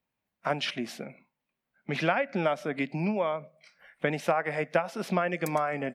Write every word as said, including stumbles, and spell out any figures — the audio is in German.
anschließe. Mich leiten lasse geht nur, wenn ich sage, hey, das ist meine Gemeinde,